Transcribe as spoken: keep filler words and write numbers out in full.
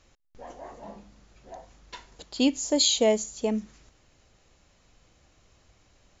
птица счастья